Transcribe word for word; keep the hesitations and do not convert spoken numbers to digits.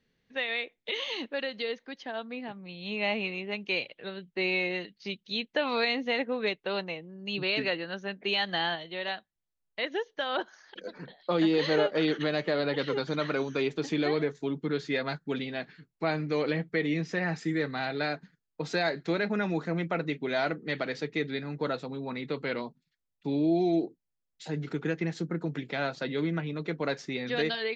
Se ve, pero yo he escuchado a mis amigas y dicen que los de chiquitos pueden ser juguetones, ni verga, yo no sentía nada, yo era, eso es todo. Oye, pero ey, ven acá, ven acá, te voy a hacer una pregunta y esto sí luego de full curiosidad masculina. Cuando la experiencia es así de mala, o sea, tú eres una mujer muy particular, me parece que tú tienes un corazón muy bonito, pero tú, o sea, yo creo que la tienes súper complicada. O sea, yo me imagino que por Yo no accidente,